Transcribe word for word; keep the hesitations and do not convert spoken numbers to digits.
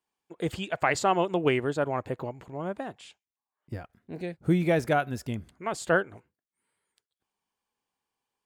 if he if I saw him out in the waivers, I'd want to pick him up and put him on my bench. Yeah. Okay. Who you guys got in this game? I'm not starting him.